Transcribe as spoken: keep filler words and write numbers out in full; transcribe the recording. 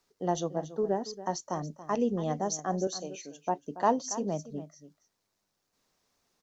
Les obertures estan alineades en dos eixos verticals simètrics.